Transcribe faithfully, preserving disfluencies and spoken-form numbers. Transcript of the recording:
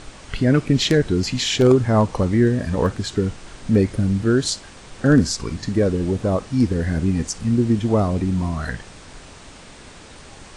piano concertos, he showed how clavier and orchestra may converse earnestly together without either having its individuality marred.